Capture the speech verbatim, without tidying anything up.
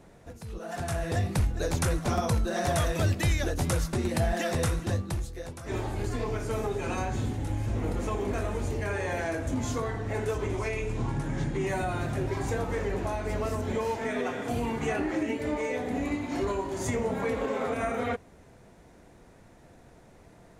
Let's play, let's drink all day, let's misbehave, let loose get... Yo estoy empezando en el garage, empezó a buscar la música de Too Short, N W A, y uh, el mixeo que mi papá, mi hermano vio, que era la cumbia, el merengue, lo que hicimos fue lograr